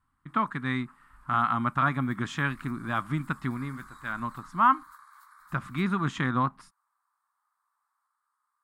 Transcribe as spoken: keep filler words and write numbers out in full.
איתו, כדי, המטרה היא גם לגשר, כאילו, להבין את הטיעונים ואת הטענות עצמם. תפגיזו בשאלות.